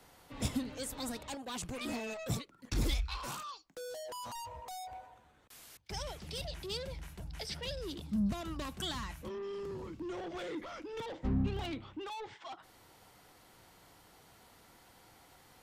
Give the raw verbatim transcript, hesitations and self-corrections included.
It smells like unwashed booty hole. Go, get it, dude. It's crazy. Bumbo clock. Oh, no way. No way. No fuck.